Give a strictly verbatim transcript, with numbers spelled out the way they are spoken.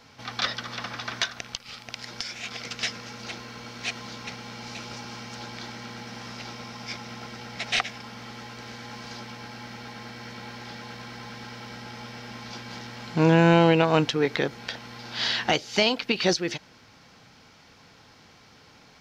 No, we don't want to wake up. I think because we've